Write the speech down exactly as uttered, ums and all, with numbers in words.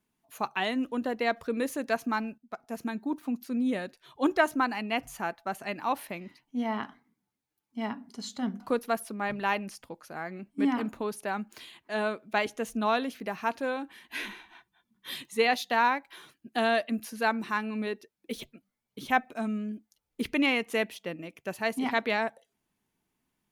Vor allem unter der Prämisse, dass man b dass man gut funktioniert und dass man ein Netz hat, was einen auffängt. Ja. Ja, das stimmt. Kurz was zu meinem Leidensdruck sagen mit Ja. Imposter, äh, weil ich das neulich wieder hatte, sehr stark, äh, im Zusammenhang mit ich ich habe, ähm ich bin ja jetzt selbstständig. Das heißt, ich Ja. habe ja